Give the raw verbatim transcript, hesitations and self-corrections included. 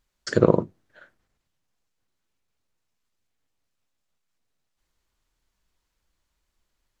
ですけど、